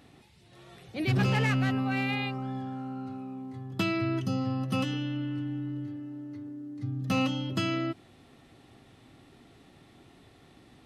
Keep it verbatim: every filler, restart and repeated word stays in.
Hindi magtalakan, Weng!